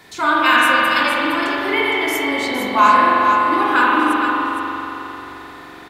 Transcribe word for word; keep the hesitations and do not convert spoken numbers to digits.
strong acids, and if you were to put it in a solution of water, you know what happens?